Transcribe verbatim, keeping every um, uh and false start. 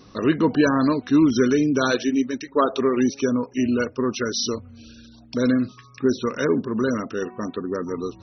Rigopiano, chiuse le indagini, ventiquattro rischiano il processo. Bene, questo è un problema per quanto riguarda lo